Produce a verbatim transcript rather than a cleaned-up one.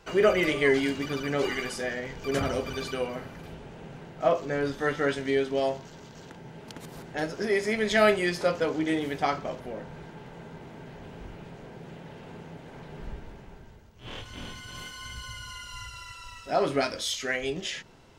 We don't need to hear you because we know what you're gonna say. We know how to open this door. Oh, and there's a first-person view as well. And it's even showing you stuff that we didn't even talk about before. That was rather strange.